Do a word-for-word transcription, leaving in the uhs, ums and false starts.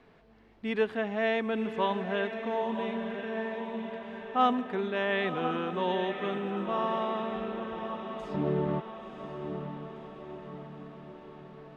die de geheimen van het koninkrijk aan kleinen openbaart.